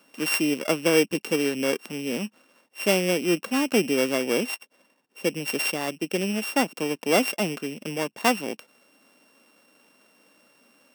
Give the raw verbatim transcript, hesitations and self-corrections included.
receive a very peculiar note from you, saying that you'd gladly do as I wished, said Missus Shagg, beginning herself to look less angry and more puzzled.